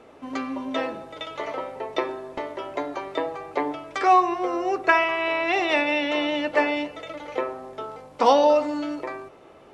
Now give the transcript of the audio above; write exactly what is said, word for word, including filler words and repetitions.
孤单单都是